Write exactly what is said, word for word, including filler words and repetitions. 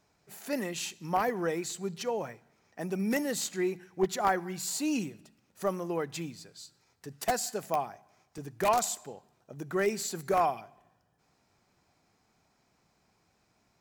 finish my race with joy and the ministry which I received from the Lord Jesus, to testify to the gospel of the grace of God.